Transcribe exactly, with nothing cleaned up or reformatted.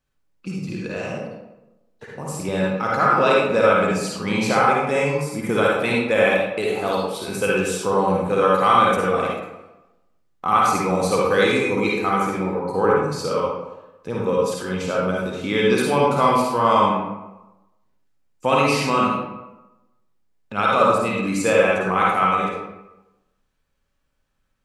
You can do that. Once again, I kind of like that I've been screenshotting things because I think that it helps instead of just scrolling because our comments are like honestly going so crazy, but we get comments even when we're recording this. So I think we'll go with the screenshot method here. This one comes from Funny Shmoney. And I thought this needed to be said after my comment.